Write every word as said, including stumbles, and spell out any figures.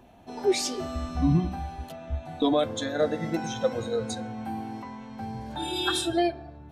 খুশি। তোমার চেহারা দেখে কিন্তু সেটা বোঝা যাচ্ছে। আসলে